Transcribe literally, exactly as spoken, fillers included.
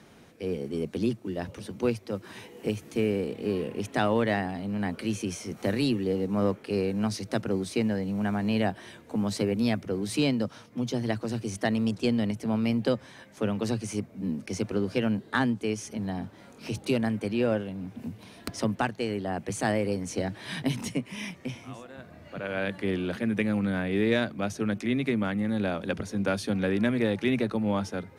eh, de, de películas, por supuesto, este, eh, está ahora en una crisis terrible, de modo que no se está produciendo de ninguna manera como se venía produciendo. Muchas de las cosas que se están emitiendo en este momento fueron cosas que se, que se produjeron antes, en la gestión anterior, en, son parte de la pesada herencia. Este, ahora, para que la gente tenga una idea, va a ser una clínica y mañana la, la presentación. ¿La dinámica de clínica cómo va a ser?